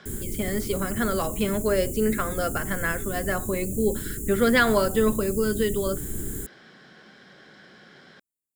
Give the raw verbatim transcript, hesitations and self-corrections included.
以前喜欢看的老片会经常地把它拿出来再回顾。比如说像我就是回顾的最多的